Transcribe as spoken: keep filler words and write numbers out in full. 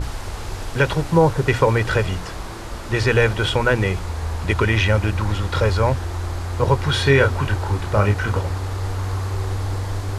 L'attroupement s'était formé très vite. Des élèves de son année, des collégiens de douze ou treize ans, repoussés à coups de coude par les plus grands.